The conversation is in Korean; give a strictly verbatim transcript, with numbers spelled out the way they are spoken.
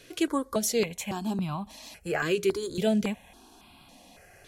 볼 것을 제안하며 이 아이들이 이런데